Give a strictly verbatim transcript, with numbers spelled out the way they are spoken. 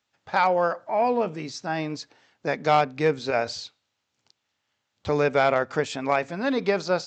power, all of these things that God gives us to live out our Christian life. And then he gives us